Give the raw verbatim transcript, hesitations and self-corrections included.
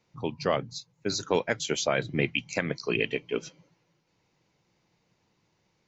Like all drugs, physical exercise may be chemically addictive.